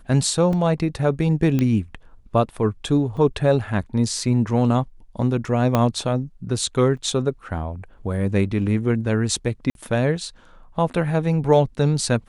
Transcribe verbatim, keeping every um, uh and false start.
and so might it have been believed but for two hotel hackneys seen drawn up on the drive outside the skirts of the crowd, where they delivered their respective fares, after having brought them separately